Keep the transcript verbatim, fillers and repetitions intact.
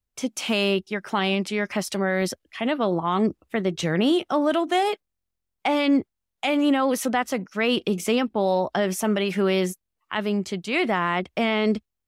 to take your clients or your customers kind of along for the journey a little bit. And, and, you know, so that's a great example of somebody who is having to do that. And